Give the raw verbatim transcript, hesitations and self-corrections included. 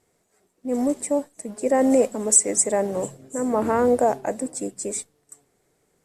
nimucyo tugirane amasezerano n'amahanga adukikije